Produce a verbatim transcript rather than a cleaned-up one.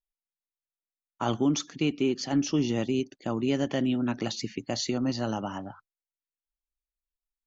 Alguns crítics han suggerit que hauria de tenir una classificació més elevada.